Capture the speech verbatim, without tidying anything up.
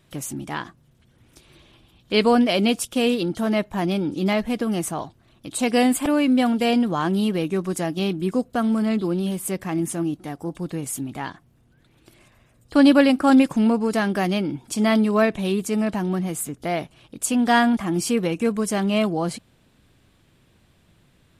밝혔습니다. 일본 엔에이치케이 인터넷판은 이날 회동에서 최근 새로 임명된 왕이 외교부장의 미국 방문을 논의했을 가능성이 있다고 보도했습니다. 토니 블링컨 미 국무부 장관은 지난 유월 베이징을 방문했을 때 칭강 당시 외교부장의 워싱